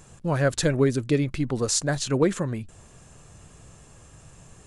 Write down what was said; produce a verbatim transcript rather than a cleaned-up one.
Well, I have ten ways of getting people to snatch it away from me.